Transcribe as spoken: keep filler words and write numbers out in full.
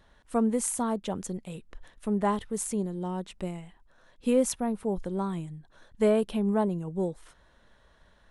From this side jumped an ape, from that was seen a large bear. Here sprang forth a lion, there came running a wolf.